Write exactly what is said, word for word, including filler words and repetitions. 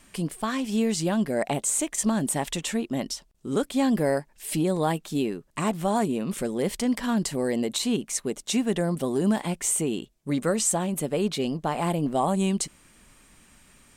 looking five years younger at six months after treatment. Look younger, feel like you. Add volume for lift and contour in the cheeks with Juvederm Voluma X C. Reverse signs of aging by adding volume to...